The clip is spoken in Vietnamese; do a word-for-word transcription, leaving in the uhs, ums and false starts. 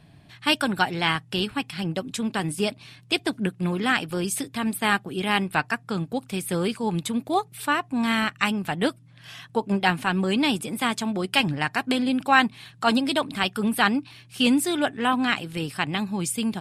hay còn gọi là kế hoạch hành động chung toàn diện, tiếp tục được nối lại với sự tham gia của Iran và các cường quốc thế giới gồm Trung Quốc, Pháp, Nga, Anh và Đức. Cuộc đàm phán mới này diễn ra trong bối cảnh là các bên liên quan có những cái động thái cứng rắn, khiến dư luận lo ngại về khả năng hồi sinh thỏa